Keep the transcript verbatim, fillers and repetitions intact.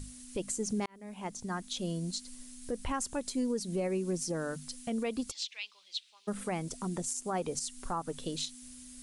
Fix's manner had not changed, but Passepartout was very reserved and ready to strangle his former friend on the slightest provocation.